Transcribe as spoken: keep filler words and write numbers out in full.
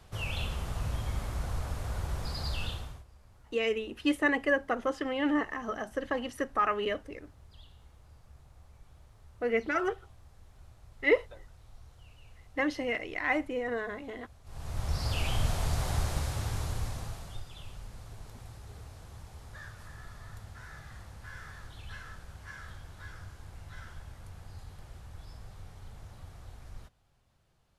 يعني في سنة كده بتلتاشر مليون ه- هصرف اجيب ست عربيات يعني. وجهة نظر. ايه. لا مش هي عادي انا يعني.